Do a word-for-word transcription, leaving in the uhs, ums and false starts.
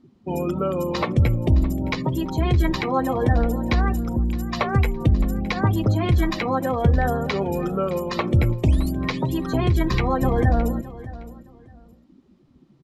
for love. Keep changing for your love. Keep changing for your love. Your love. Keep changing for your love.